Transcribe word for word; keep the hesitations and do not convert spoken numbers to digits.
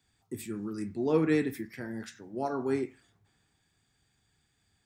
if you're really bloated, if you're carrying extra water weight,